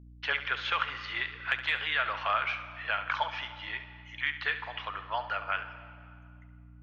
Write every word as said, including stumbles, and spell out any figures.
Quelques cerisiers aguerris à l'orage et un grand figuier y luttaient contre le vent d'aval.